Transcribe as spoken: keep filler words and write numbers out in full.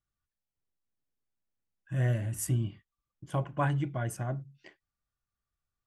É, sim. Só por parte de pai, sabe?